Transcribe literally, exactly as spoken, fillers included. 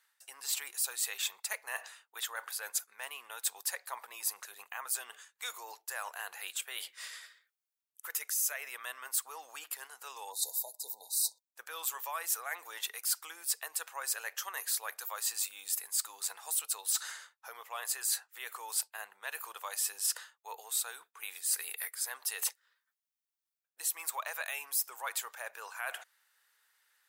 industry association TechNet, which represents many notable tech companies including Amazon, Google, Dell, and H P. Critics say the amendments will weaken the law's effectiveness. The bill's revised language excludes enterprise electronics like devices used in schools and hospitals. Home appliances, vehicles, and medical devices were also previously exempted. This means whatever aims the right to repair bill had